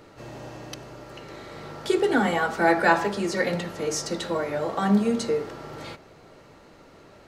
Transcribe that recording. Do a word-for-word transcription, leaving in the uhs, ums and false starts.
Keep an eye out for our graphic user interface tutorial on YouTube.